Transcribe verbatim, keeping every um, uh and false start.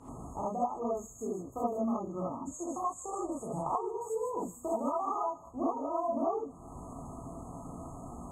Uh, that was to, for the money grants. Is that still is it? Oh, yes, yes. But now, well, well, well.